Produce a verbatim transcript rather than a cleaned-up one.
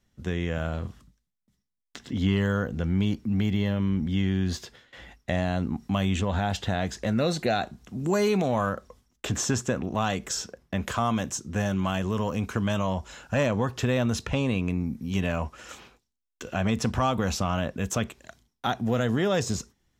the uh, year, the me- medium used, and my usual hashtags. And those got way more consistent likes and comments than my little incremental, hey, I worked today on this painting and, you know, I made some progress on it. It's like, I, what I realized is